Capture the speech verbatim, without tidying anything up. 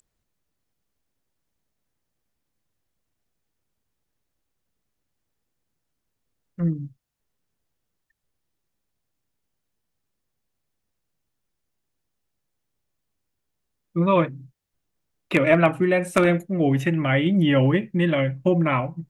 Ừ. Đúng rồi, kiểu em làm freelancer em cũng ngồi trên máy nhiều ấy nên là hôm nào